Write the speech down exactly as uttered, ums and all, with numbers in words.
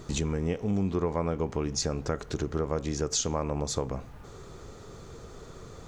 Widzimy nieumundurowanego policjanta, który prowadzi zatrzymaną osobę.